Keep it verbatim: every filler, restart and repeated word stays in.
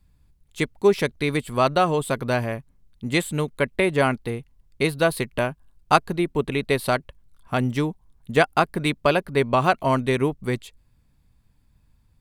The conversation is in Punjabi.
ਚਿਪਕੂ ਸ਼ਕਤੀ ਵਿੱਚ ਵਾਧਾ ਹੋ ਸਕਦਾ ਹੈ, ਜਿਸ ਨੂੰ ਕੱਟੇ ਜਾਣ 'ਤੇ ਇਸ ਦਾ ਸਿੱਟਾ ਅੱਖ ਦੀ ਪੁਤਲੀ 'ਤੇ ਸੱਟ, ਹੰਝੂ, ਜਾਂ ਅੱਖ ਦੀ ਪਲਕ ਦੇ ਬਾਹਰ ਆਉਣ ਦੇ ਰੂਪ ਵਿੱਚ।